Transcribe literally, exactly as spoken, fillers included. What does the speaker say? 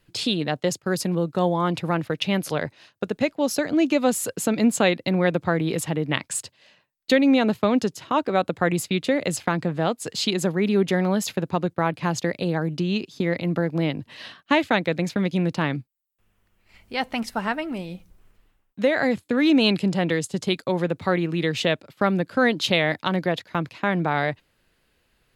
guarantee that this person will go on to run for chancellor, but the pick will certainly give us some insight in where the party is headed next. Joining me on the phone to talk about the party's future is Franke Welz. She is a radio journalist for the public broadcaster A R D here in Berlin. Hi, Franke. Thanks for making the time. Yeah, thanks for having me. There are three main contenders to take over the party leadership from the current chair, Annegret Kramp-Karrenbauer.